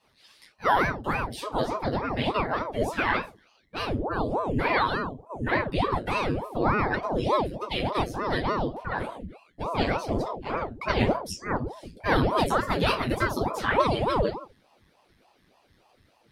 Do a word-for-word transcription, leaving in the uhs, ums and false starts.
She wasn't the remainder of this half. And now, now be the band for our leave the day that's running out. The nations are plans. And once again, this is so tiny.